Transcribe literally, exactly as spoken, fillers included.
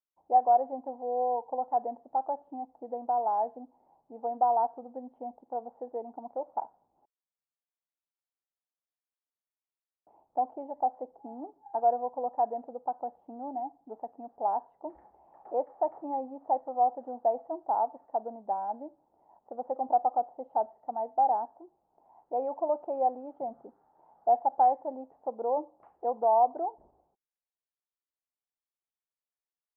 E agora, gente, eu vou colocar dentro do pacotinho aqui da embalagem e vou embalar tudo bonitinho aqui para vocês verem como que eu faço. Então aqui já tá sequinho, agora eu vou colocar dentro do pacotinho, né, do saquinho plástico. Esse saquinho aí sai por volta de uns dez centavos cada unidade. Se você comprar pacote fechado fica mais barato. E aí eu coloquei ali, gente, essa parte ali que sobrou, eu dobro.